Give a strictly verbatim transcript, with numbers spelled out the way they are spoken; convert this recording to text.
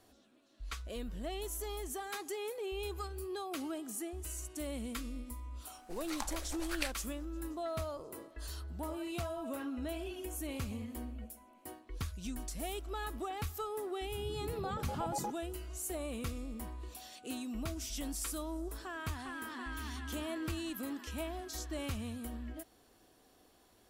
in places I didn't even know existed. When you touch me, I tremble. Boy, you're amazing. You take my breath away and my heart's racing. Emotions so high, can't even catch them.